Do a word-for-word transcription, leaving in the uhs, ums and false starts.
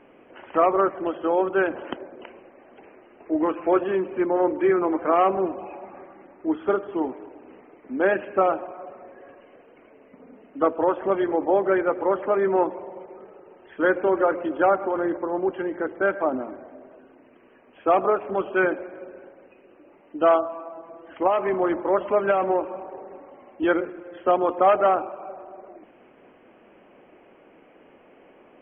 Sabrali smo se ovde u Gospođinskim, ovom divnom hramu, u srcu mesta, da proslavimo Boga i da proslavimo svetog arhidjakona i prvomučenika Stefana. Sabrali smo se da slavimo i proslavljamo, jer samo tada